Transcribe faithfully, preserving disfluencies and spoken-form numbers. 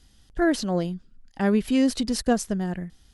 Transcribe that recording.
Personally, I refuse to discuss the matter.